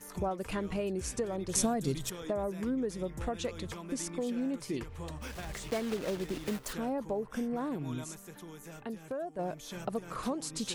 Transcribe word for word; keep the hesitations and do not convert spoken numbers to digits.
While the campaign is still undecided, there are rumours of a project of fiscal unity extending over the entire Balkan lands, and further, of a constitution